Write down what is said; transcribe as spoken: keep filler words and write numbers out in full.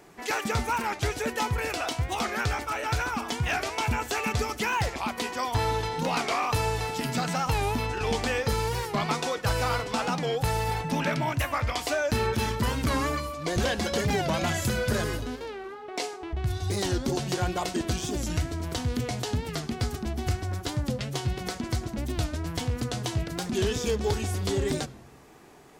Que je vais le dix-huit avril, pour la Mayana, hermana c'est le Tokyo, Abidjan, Douala, Kinshasa, Lomé, Bamako, Dakar, Malabo, tout le monde va danser. Mélène Enoba la suprême, et Tobiranda Petit Jésus. D G Maurice Méré.